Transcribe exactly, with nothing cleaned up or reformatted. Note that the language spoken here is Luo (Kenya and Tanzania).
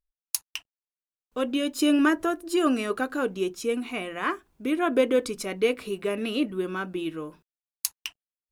Odiechieng' ma thoth ji ong'eyo kaka odiechieng' hera, biro bedo tich adek higani dwe mabiro.